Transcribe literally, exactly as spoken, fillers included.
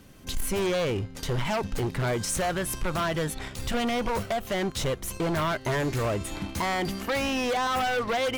C A to help encourage service providers to enable F M chips in our Androids and free our radio.